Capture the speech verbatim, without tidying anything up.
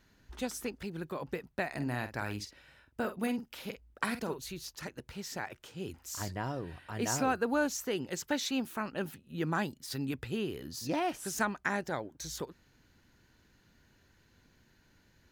just think people have got a bit better nowadays. But when ki- adults used to take the piss out of kids. I know, I know. It's like the worst thing, especially in front of your mates and your peers. Yes. For some adult to sort of